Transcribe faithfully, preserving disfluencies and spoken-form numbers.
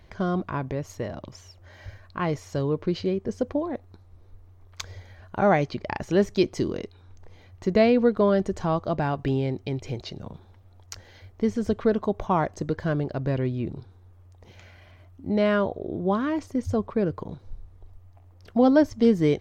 become our best selves. I so appreciate the support. All right, you guys, let's get to it. Today, we're going to talk about being intentional. This is a critical part to becoming a better you. Now, why is this so critical? Well, let's visit